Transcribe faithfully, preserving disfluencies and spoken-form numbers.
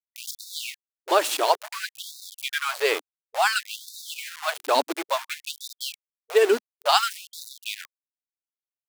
మా షాప్ రోజే వాళ్ళని మా షాపుకి పంపించి నేను చాలా